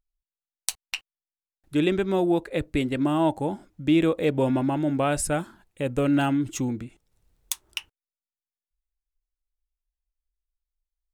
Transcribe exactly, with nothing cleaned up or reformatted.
Jolimbe mawuok e pinje maoko biro e boma ma Mombasa e dho nam chumbi.